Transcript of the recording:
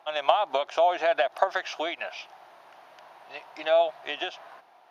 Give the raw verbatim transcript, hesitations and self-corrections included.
And in my books, always had that perfect sweetness. You know, it just